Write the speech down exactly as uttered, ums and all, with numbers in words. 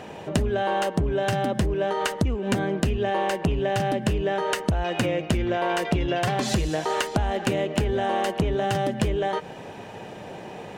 Bula, bula, bula, you man gila, gila, gila, bagay gila, gila, gila, bagay gila, gila, gila.